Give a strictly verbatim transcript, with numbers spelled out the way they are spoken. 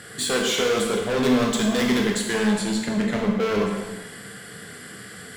Research shows that holding on to negative experiences can become a burden.